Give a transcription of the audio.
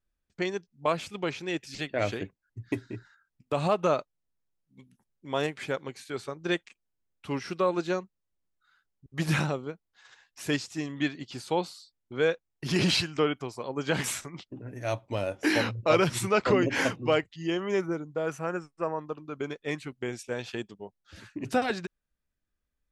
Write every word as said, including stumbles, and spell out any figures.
Peynir başlı başına yetecek bir şey. Kafi. Daha da manyak bir şey yapmak istiyorsan direkt turşu da alacaksın. Bir de abi seçtiğin bir iki sos ve yeşil Doritos'u alacaksın. Yapma. Son tatlı. Arasına koy. Son tatlı. Bak yemin ederim dershane zamanlarında beni en çok besleyen şeydi bu. Sadece